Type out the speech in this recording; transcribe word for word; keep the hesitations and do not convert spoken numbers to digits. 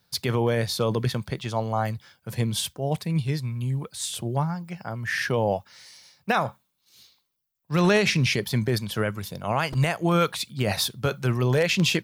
giveaway, so there'll be some pictures online of him sporting his new swag, I'm sure. Now, relationships in business are everything, all right? Networks, yes, but the relationship